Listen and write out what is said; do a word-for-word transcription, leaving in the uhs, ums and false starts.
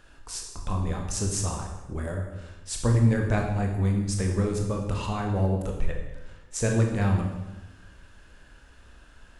upon the opposite side, where, spreading their bat-like wings, they rose above the high wall of the pit, settling down